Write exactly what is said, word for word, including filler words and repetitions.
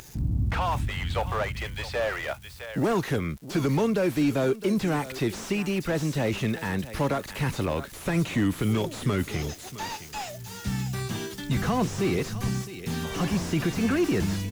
Car thieves operate in this area. Welcome to the Mondovivo interactive C D presentation and product catalogue. Thank you for not smoking. You can't see it. Huggy's secret ingredient.